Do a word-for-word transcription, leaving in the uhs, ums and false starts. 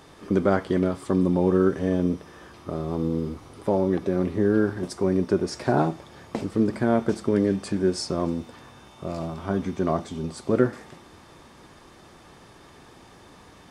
the back E M F from the motor, and um, following it down here, it's going into this cap, and from the cap it's going into this um, uh, hydrogen oxygen splitter.